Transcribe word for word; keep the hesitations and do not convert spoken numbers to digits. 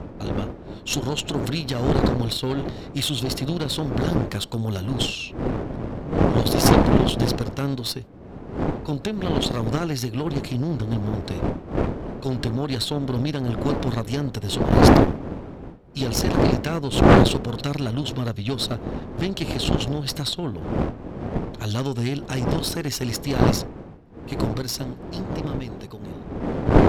alma. Su rostro brilla ahora como el sol y sus vestiduras son blancas como la luz. Los discípulos, despertándose, contemplan los raudales de gloria que inundan el monte. Con temor y asombro miran el cuerpo radiante de su maestro. Y al ser habilitados para soportar la luz maravillosa, ven que Jesús no está solo. Al lado de él hay dos seres celestiales que conversan íntimamente con él.